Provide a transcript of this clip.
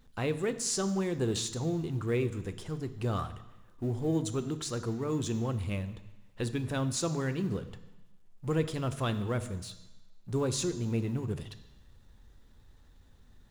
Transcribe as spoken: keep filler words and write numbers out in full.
I have read somewhere that a stone engraved with a Celtic god, who holds what looks like a rose in one hand, has been found somewhere in England, but I cannot find the reference, though I certainly made a note of it.